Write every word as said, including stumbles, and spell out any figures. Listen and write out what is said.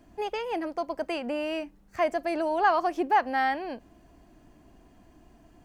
นี่ก็เห็นทำตัวปกติดีใครจะไปรู้ล่ะว่าเขาคิดแบบนั้น